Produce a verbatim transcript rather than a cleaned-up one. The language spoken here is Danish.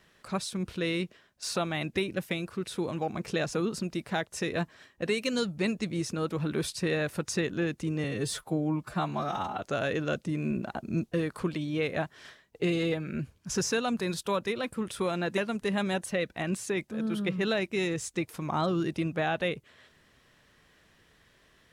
costume play, som er en del af fankulturen, hvor man klæder sig ud som de karakterer. Er det ikke nødvendigvis noget, du har lyst til at fortælle dine skolekammerater eller dine øh, kollegaer? Øh, så selvom det er en stor del af kulturen, er det om det her med at tabe ansigt, mm. at du skal heller ikke stikke for meget ud i din hverdag.